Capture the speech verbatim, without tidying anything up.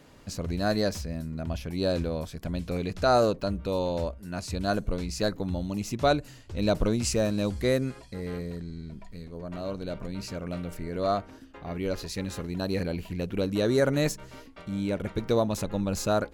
ordinarias en la mayoría de los estamentos del Estado, tanto nacional, provincial como municipal. En la provincia de Neuquén, el, el gobernador de la provincia, Rolando Figueroa, abrió las sesiones ordinarias de la legislatura el día viernes, y al respecto vamos a conversar